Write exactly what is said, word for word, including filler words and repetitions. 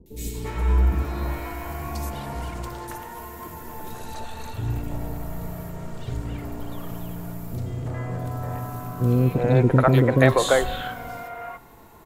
Hmm, kita kan bikin tembok guys.